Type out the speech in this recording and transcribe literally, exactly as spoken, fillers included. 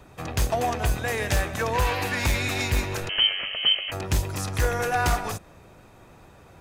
I wanna lay it at your feet. 'Cause girl, I was